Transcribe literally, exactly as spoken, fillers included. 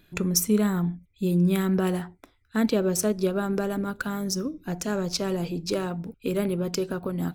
Omuntu musiraamu ye nnyambala anti abasajja bambala makanzu ate abakyala hijaabu era ne bateekako na